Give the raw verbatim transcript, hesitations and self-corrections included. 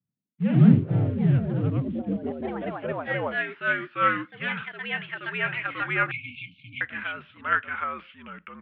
Yeah. Yeah. So, so, so, yeah. So we only have, so we only have, we only, America has, America has, you know, done